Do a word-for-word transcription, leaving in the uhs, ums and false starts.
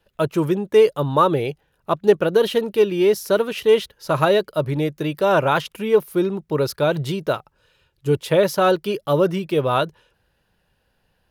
अचुविंते अम्मा में अपने प्रदर्शन के लिए सर्वश्रेष्ठ सहायक अभिनेत्री का राष्ट्रीय फ़िल्म पुरस्कार जीता, जो छः साल की अवधि के बाद